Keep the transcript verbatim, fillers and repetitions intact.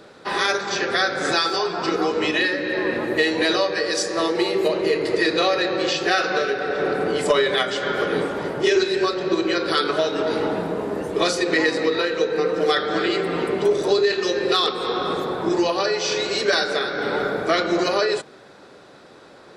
هر چقدر زمان جلو میره انقلاب اسلامی با اقتدار بیشتر داره ایفای نقش میکنه. یه روزی ما تو دنیا تنها بودیم، می‌خواستیم به حزب الله لبنان کمک کنیم. تو خود لبنان گروه‌های شیعی بعضن و گروه‌های